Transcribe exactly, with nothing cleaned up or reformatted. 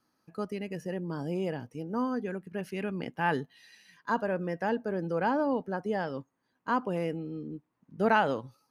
tiene que ser en madera. Tie no, yo lo que prefiero es metal. Ah, pero en metal, ¿pero en dorado o plateado? Ah, pues en dorado.